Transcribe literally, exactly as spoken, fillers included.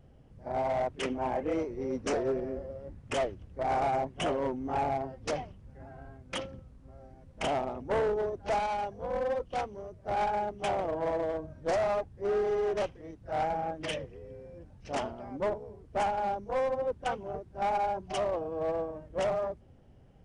Happy Mary Jai Kanuma Jai Tamu tamu tamu tamu Rapi rapi tane Tamu tamu tamu tamu